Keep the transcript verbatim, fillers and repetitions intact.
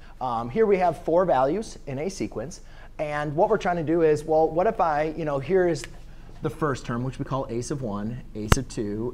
Um, here we have four values in a sequence. And what we're trying to do is, well, what if I, you know, here is the first term, which we call ace of one, ace of two,